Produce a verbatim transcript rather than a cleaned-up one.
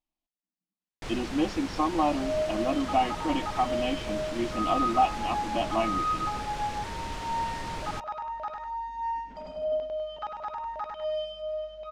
It is missing some letters and letter diacritic combinations used in other Latin alphabet languages.